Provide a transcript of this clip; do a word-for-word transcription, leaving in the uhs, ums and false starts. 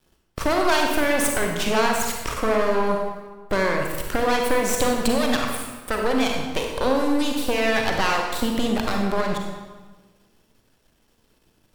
Pro-lifers are just pro-birth. Pro-lifers don't do enough for women. They only care about keeping the unborn